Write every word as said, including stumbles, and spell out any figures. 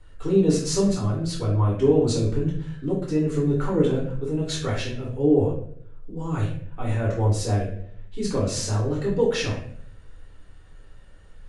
Cleaners sometimes, when my door was opened, looked in from the corridor with an expression of awe. "Why," I heard one say, "he's got a cell like a bookshop."